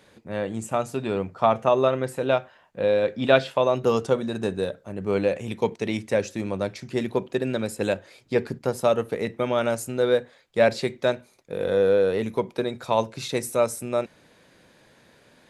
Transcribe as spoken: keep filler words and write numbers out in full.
Eee, insansı diyorum. Kartallar mesela, eee, ilaç falan dağıtabilir dedi. Hani, böyle, helikoptere ihtiyaç duymadan. Çünkü helikopterin de mesela yakıt tasarrufu etme manasında ve gerçekten, eee, helikopterin kalkış esnasından